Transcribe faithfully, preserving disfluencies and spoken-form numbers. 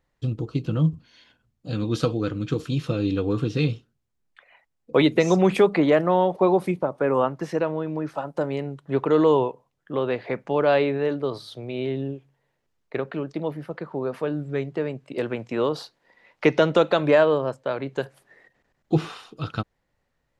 un poquito, ¿no? A mí me gusta jugar mucho FIFA y la U F C. Oye, tengo mucho que ya no juego FIFA, pero antes era muy, muy fan también. Yo creo lo, lo dejé por ahí del dos mil. Creo que el último FIFA que jugué fue el veinte veinte, el veintidós. ¿Qué tanto ha cambiado hasta ahorita? Uf, acá.